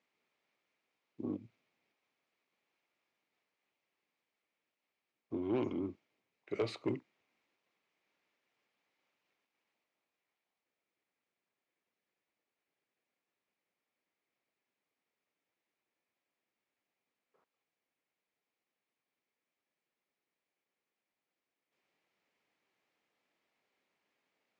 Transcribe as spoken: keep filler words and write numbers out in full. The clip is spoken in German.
Mhm. Mhm, mhm. Das ist gut.